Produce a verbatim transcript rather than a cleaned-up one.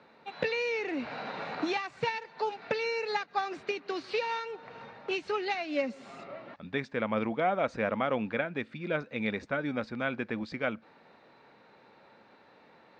Cumplir y hacer cumplir la Constitución y sus leyes. Desde la madrugada se armaron grandes filas en el Estadio Nacional de Tegucigalpa.